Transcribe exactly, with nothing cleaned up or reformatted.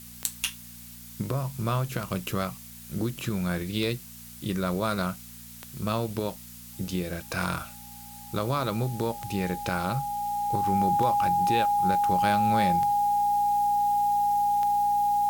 Bok ma ocwak ocwak gucung aryec i lawala ma obok dyere tar lawala mubok dyere tar orumo bok adek latuke angwen.